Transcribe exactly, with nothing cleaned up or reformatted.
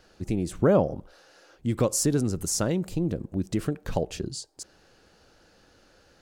Within his realm, you've got citizens of the same kingdom with different cultures.